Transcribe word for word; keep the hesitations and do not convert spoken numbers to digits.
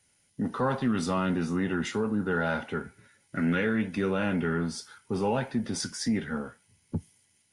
McCarthy resigned as leader shortly thereafter, and Larry Gillanders was elected to succeed her.